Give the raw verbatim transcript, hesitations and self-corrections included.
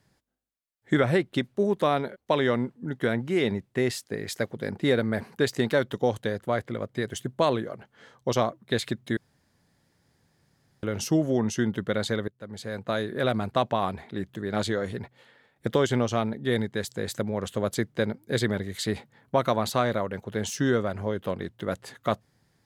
Hyvä Heikki, puhutaan paljon nykyään geenitesteistä, kuten tiedämme. Testien käyttökohteet vaihtelevat tietysti paljon. Osa keskittyy suvun syntyperän selvittämiseen tai elämäntapaan liittyviin asioihin. Ja toisen osan geenitesteistä muodostavat sitten esimerkiksi vakavan sairauden, kuten syövän hoitoon liittyvät